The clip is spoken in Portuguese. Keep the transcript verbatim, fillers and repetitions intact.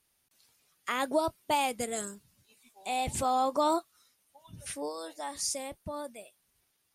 Água, pedra e fogo, força e poder.